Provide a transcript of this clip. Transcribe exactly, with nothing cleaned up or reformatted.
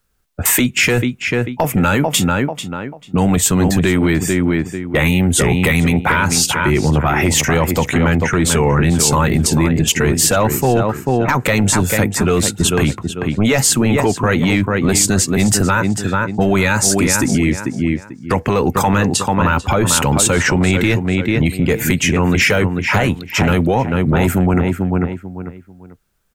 a feature, feature of note, of note, note, normally something normally to do with, to do with games, games or gaming past, be it one of our history of documentaries or an insight into the industry itself, or how games have affected us as people. Yes, we incorporate you, listeners, into that. All we ask is that you drop a little comment on our post on social media, and you can get featured on the show. Hey, do you know what? May even win a